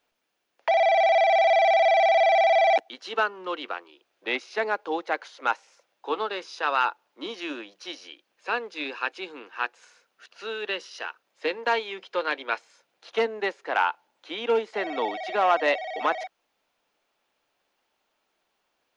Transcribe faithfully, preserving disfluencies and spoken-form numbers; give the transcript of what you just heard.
いちばん乗り場に列車が到着します。この列車はにじゅういちじさんじゅうはっぷん発普通列車仙台行きとなります。危険ですから黄色い線の内側でお待ち